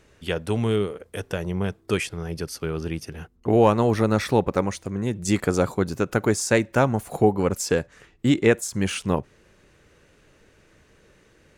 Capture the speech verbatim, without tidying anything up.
Я думаю, это аниме точно найдет своего зрителя. О, оно уже нашло, потому что мне дико заходит. Это такой Сайтама в Хогвартсе. И это смешно.